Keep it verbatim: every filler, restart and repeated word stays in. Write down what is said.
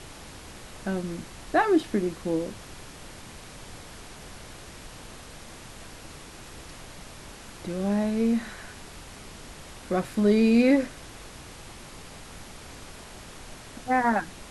Um, that was pretty cool. Do I roughly? Yeah.